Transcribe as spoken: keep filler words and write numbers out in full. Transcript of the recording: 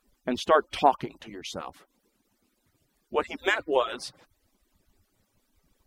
and start talking to yourself. What he meant was,